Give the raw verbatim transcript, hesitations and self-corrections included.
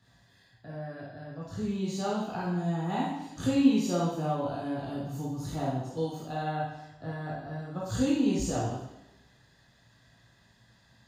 Uh, uh, wat gun je jezelf aan, uh, hè? Gun je jezelf wel uh, uh, bijvoorbeeld geld? Of uh, uh, uh, wat gun je jezelf?